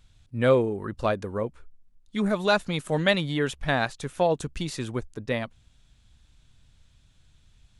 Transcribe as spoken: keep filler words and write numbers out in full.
"No," replied the rope. "You have left me for many years past to fall to pieces with the damp."